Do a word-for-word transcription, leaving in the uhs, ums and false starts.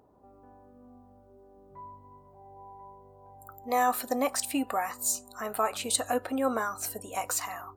Now for the next few breaths, I invite you to open your mouth for the exhale.